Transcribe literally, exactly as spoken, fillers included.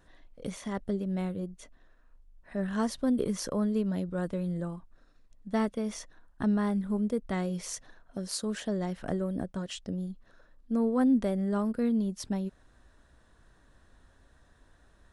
is happily married. Her husband is only my brother-in-law. That is, a man whom the ties of social life alone attach to me. No one then longer needs my